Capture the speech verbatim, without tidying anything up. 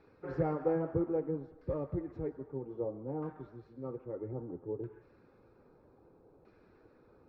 Out there, bootleggers, uh, put your tape recorders on now, because this is another track we haven't recorded.